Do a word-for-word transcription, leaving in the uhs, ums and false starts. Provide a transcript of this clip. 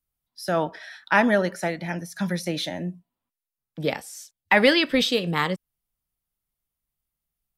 So I'm really excited to have this conversation. Yes. I really appreciate Madison